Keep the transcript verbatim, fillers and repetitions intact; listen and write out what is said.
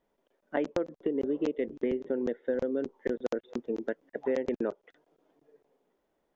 I thought they navigated based on my pheromone trails or something, but apparently not.